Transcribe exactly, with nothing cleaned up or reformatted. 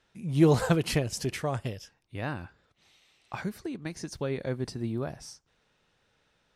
you'll have a chance to try it. Yeah. Hopefully it makes its way over to the U S.